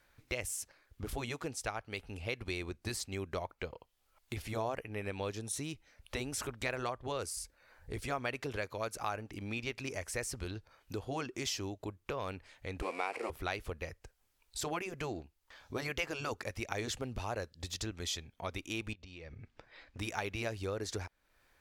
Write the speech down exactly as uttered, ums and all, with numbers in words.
tests before you can start making headway with this new doctor. If you're in an emergency, things could get a lot worse. If your medical records aren't immediately accessible, the whole issue could turn into a matter of life or death. So what do you do? Well, you take a look at the Ayushman Bharat Digital Mission, or the A B D M. The idea here is to have